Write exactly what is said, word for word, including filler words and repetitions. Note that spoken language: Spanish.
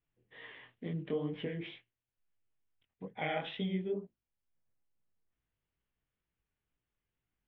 Entonces, pues, ha sido